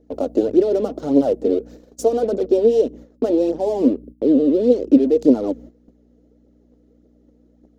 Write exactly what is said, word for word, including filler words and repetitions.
のかっていうのをいろいろまあ考えてる。そうなった時に、まあ、日本にいるべきなの